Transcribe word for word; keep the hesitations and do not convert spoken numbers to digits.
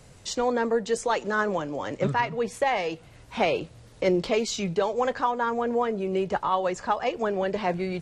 number just like nine one one. In mm-hmm. fact, we say, hey, in case you don't want to call nine one one, you need to always call eight one one to have your